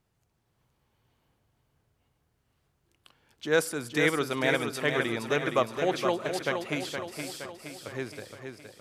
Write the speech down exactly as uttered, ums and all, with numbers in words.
Just as David was a man of integrity and lived above cultural expectations of his day.